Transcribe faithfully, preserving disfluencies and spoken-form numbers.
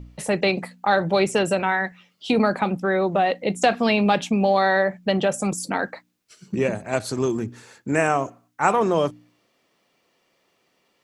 I think our voices and our humor come through, but it's definitely much more than just some snark. Yeah, absolutely. Now, I don't know if